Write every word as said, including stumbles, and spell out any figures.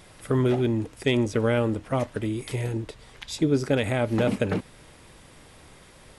for moving things around the property, and she was going to have nothing.